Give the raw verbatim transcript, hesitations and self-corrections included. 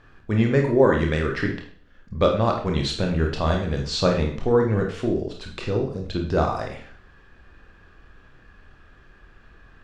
When you make war, you may retreat, but not when you spend your time in inciting poor ignorant fools to kill and to die.